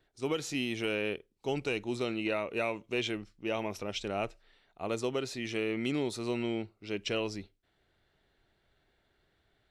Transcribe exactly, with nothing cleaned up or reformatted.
Zober si, že Conte je kúzelník, ja, ja vieš, že ja ho mám strašne rád, ale zober si, že minulú sezónu, že Chelsea.